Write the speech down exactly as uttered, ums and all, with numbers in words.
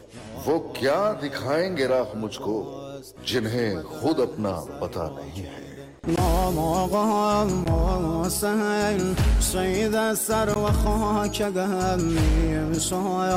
वो क्या दिखाएंगे राह मुझको जिन्हें खुद अपना पता नहीं है।